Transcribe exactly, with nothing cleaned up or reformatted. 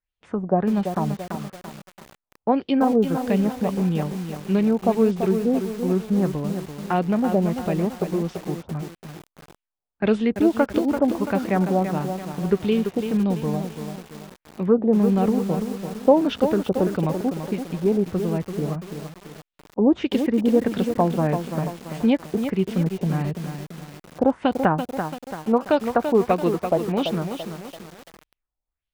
с горы на санках. Он и на лыжах, конечно, умел, но ни у кого из друзей лыж не было, а одному гонять по лесу было скучно. Разлепил как-то утром клокохрям глаза, в дупле еще темно было. Выглянул наружу, солнышко только-только макушки еле позолотило. Лучики среди веток расползаются, снег искриться начинает. Красота! Но как в такую погоду спать можно?